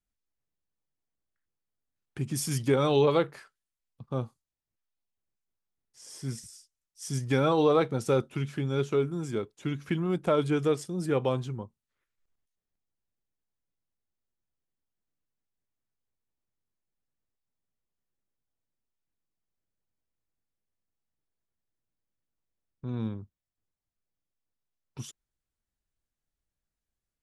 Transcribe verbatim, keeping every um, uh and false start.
Peki siz genel olarak Aha, siz siz genel olarak mesela Türk filmleri söylediniz ya. Türk filmi mi tercih edersiniz yabancı mı? Hmm. Bu,